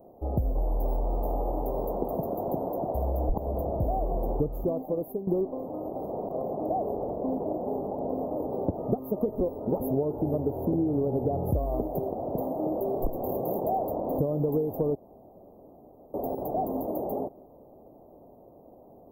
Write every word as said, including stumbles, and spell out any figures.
Good shot for a single. That's a quick throw. Just working on the field where the gaps are. Turned away for a